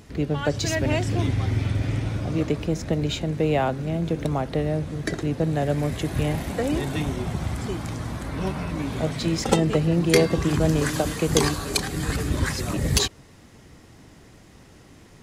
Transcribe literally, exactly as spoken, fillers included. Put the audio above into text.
तकरीबन पच्चीस मिनट से। अब ये देखें इस कंडीशन पे ये आ गए हैं। जो टमाटर है वो तकरीबन नरम हो चुके हैं। और चीज़ के अंदर दही गया तकरीबन एक कप के करीब।